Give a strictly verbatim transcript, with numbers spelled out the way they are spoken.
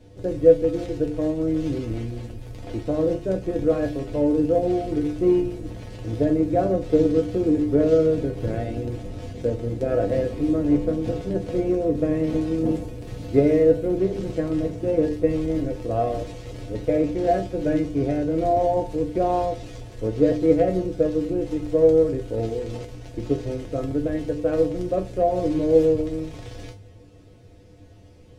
Suggested the coin. He polished up his rifle, called his oldest steed, and then he galloped over to his brother Frank. Said, we gotta have some money from the Smithfield Bank. Jess rode into town next day at ten o'clock. The cashier at the bank, he had an awful shock. For Jesse had himself a good big forty-four. He took home from the bank a thousand bucks or more.